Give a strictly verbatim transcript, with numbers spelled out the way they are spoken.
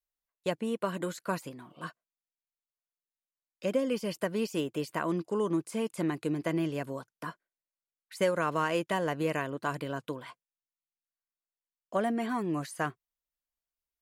ja piipahdus kasinolla. Edellisestä visiitistä on kulunut seitsemänkymmentäneljä vuotta. Seuraavaa ei tällä vierailutahdilla tule. Olemme Hangossa.